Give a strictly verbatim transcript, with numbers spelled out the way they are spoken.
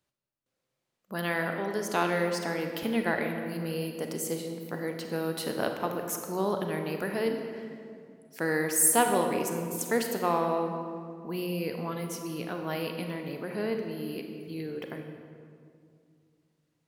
When our oldest daughter started kindergarten, we made the decision for her to go to the public school in our neighborhood for several reasons. First of all, we wanted to be a light in our neighborhood. We viewed our